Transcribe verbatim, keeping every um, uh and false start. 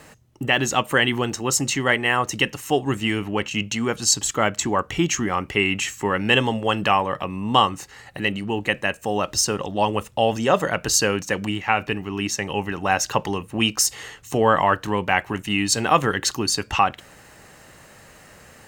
that is up for anyone to listen to right now. To get the full review of which, you do have to subscribe to our Patreon page for a minimum one dollar a month, and then you will get that full episode along with all the other episodes that we have been releasing over the last couple of weeks for our throwback reviews and other exclusive podcasts.